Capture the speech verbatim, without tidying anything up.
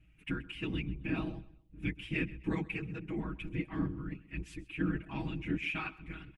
After killing Bell, the kid broke in the door to the armory and secured Ollinger's shotgun